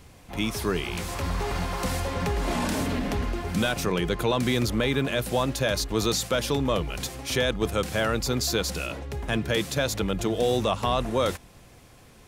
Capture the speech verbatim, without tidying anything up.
P three. Naturally, the Colombian's maiden F one test was a special moment, shared with her parents and sister, and paid testament to all the hard work